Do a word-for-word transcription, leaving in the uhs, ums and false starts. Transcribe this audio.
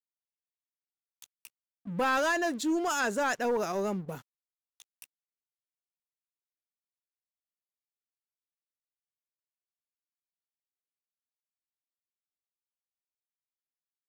ba ranar Juma'a za a ɗaura auren ba.